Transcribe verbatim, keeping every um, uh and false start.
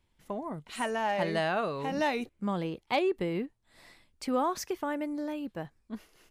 Forbes. Hello. Hello. Hello. Molly Abu to ask if I'm in labour.